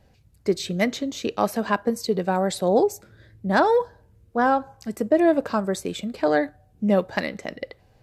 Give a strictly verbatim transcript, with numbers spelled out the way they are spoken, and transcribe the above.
Did she mention she also happens to devour souls? No? Well, it's a bit of a conversation killer. No pun intended.